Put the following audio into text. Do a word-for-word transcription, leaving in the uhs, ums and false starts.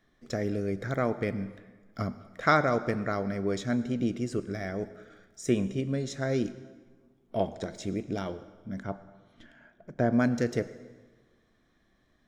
ใจเลยถ้าเราเป็นถ้าเราเป็นเราในเวอร์ชั่นที่ดีที่สุดแล้วสิ่งที่ไม่ใช่ออกจากชีวิตเรานะครับแต่มันจะเจ็บ